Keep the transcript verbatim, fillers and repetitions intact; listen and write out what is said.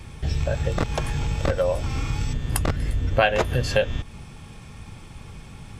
Pero parece ser